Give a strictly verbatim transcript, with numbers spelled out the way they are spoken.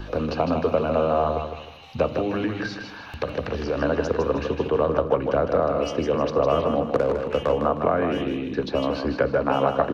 pensant en tota mena de, de públics, perquè precisament aquesta programació cultural de qualitat estigui al nostre abast amb un preu raonable i sense necessitat d'anar a la cap